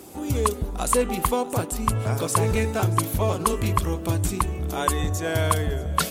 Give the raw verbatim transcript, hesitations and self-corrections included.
I say before party, cause I get them before, no be property. I didn't tell you.